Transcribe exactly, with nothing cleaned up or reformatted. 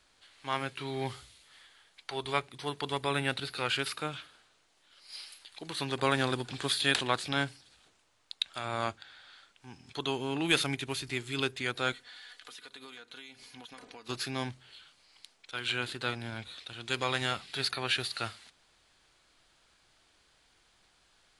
Máme tu po dva, po dva balenia tryská šesť. Kúpil som dva balenia, lebo proste je to lacné. A ľúbia sa mi tie, proste tie výlety a tak. Proste kategória tri, možno nakupovať s ocinom. Takže asi tak nejak. Takže dve balenia tryská šesť.